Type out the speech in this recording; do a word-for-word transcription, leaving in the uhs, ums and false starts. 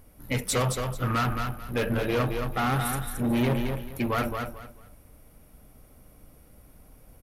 Eto, yma, ddefnyddio bach, wir, diwadd.